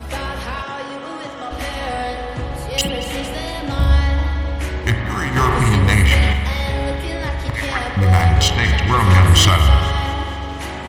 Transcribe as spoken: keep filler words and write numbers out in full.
Victory, European nation. The United States will never settle.